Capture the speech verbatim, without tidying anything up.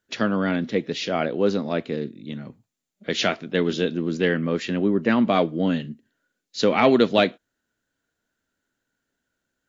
turn around and take the shot. It wasn't like a, you know, a shot that there was a, that was there in motion, and we were down by one. So I would have liked